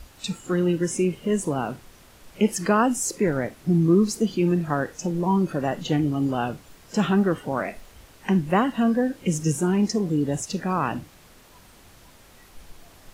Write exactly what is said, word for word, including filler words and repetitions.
to freely receive His love. It's God's Spirit who moves the human heart to long for that genuine love, to hunger for it. And that hunger is designed to lead us to God.